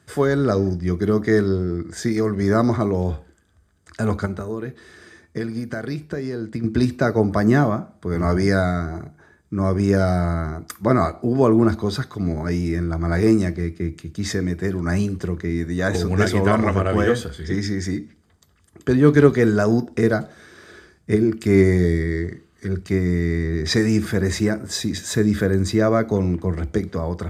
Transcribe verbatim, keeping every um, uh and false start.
fue el audio. Creo que el, sí, olvidamos a los, a los cantadores. El guitarrista y el timplista acompañaba, porque no había... No había... Bueno, hubo algunas cosas como ahí en La Malagueña que, que, que quise meter una intro que ya eso... Como una guitarra maravillosa, sí. Sí, sí, sí. Pero yo creo que el laúd era el que, el que se, diferencia, se diferenciaba con, con respecto a otras